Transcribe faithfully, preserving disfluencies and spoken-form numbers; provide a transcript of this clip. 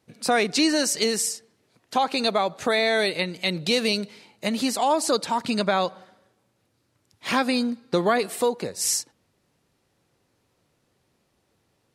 sorry, Jesus is talking about prayer and, and giving, and he's also talking about having the right focus.